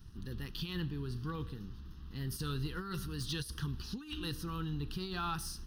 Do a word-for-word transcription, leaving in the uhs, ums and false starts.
that that canopy was broken. And so the earth was just completely thrown into chaos.